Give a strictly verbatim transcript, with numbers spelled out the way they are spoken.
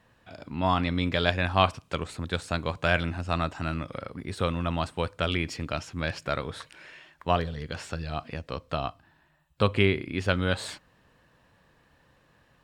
maan ja minkä lehden haastattelussa, mutta jossain kohtaa Erlinghän sanoi, että hänen isoin unelma olisi voittaa Leedsin kanssa mestaruus Valioliigassa. Ja, ja tota, toki isä myös